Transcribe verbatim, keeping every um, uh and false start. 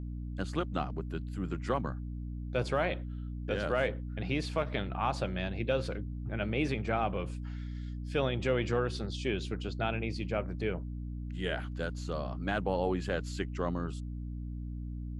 and Slipknot with the through the drummer. That's right. That's yeah. right. And he's fucking awesome, man. He does a, an amazing job of filling Joey Jordison's shoes, which is not an easy job to do. Yeah, that's uh Madball always had sick drummers.